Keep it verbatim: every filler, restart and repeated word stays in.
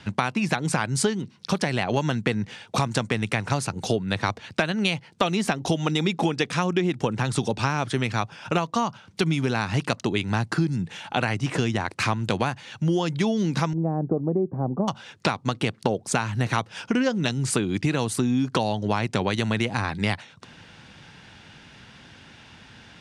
ปาร์ตี้สังสรรค์ซึ่งเข้าใจแหละว่ามันเป็นความจำเป็นในการเข้าสังคมนะครับแต่นั้นไงตอนนี้สังคมมันยังไม่ควรจะเข้าด้วยเหตุผลทางสุขภาพใช่ไหมครับเราก็จะมีเวลาให้กับตัวเองมากขึ้นอะไรที่เคยอยากทำแต่ว่ามัวยุ่งทำงานจนไม่ได้ทำก็กลับมาเก็บตกซะนะครับเรื่องหนังสือที่เราซื้อกองไว้แต่ว่ายังไม่ได้อ่านเนี่ย